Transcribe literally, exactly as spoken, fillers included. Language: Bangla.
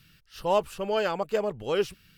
সবসময় আমাকে আমার বয়স